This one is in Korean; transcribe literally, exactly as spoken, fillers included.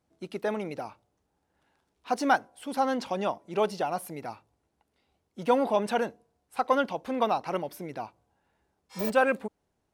있기 때문입니다. 하지만 수사는 전혀 이뤄지지 않았습니다. 이 경우 검찰은 사건을 덮은 거나 다름없습니다. 문자를 보...